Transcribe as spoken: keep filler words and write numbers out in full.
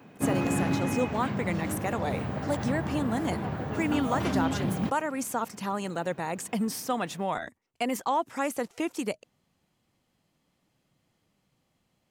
Setting essentials you'll want for your next getaway, like European linen, premium luggage options, buttery soft Italian leather bags, and so much more. And is all priced at fifty to